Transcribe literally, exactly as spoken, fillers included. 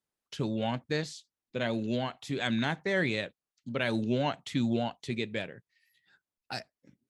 to want this, that I want to, I'm not there yet, but I want to want to get better. I,